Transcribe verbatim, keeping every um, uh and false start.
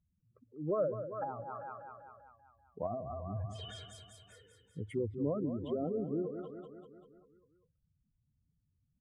What? Wow. That's real smart of you, Johnny. Really?